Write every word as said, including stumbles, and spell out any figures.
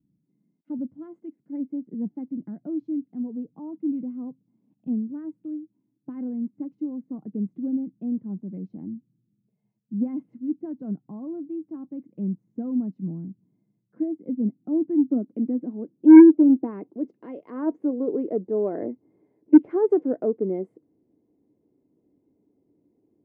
how the plastics crisis is affecting our oceans and what we all can do to help, and lastly, battling sexual assault against women in conservation. Yes, we touch on all of these topics and so much more. Chris is an open book and doesn't hold anything back, which I absolutely adore. Because of her openness,